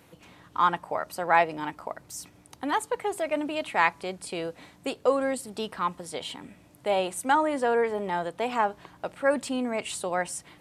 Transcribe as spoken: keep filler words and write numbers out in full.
on a corpse, arriving on a corpse. And that's because they're going to be attracted to the odors of decomposition. They smell these odors and know that they have a protein-rich source